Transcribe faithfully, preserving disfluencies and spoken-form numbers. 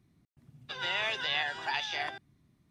There, there, Crusher.